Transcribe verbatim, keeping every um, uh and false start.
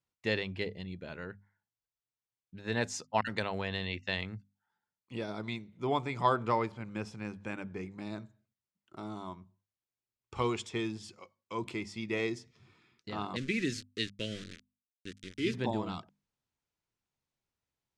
didn't get any better. The Nets aren't going to win anything. Yeah, I mean, the one thing Harden's always been missing has been a big man. Um, post his O K C days. Yeah, um, Embiid is is balling. He's been balling doing out.